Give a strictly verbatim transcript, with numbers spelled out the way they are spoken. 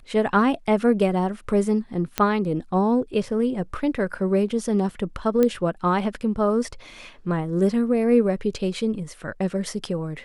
Should I ever get out of prison and find in all Italy a printer courageous enough to publish what I have composed, my literary reputation is forever secured.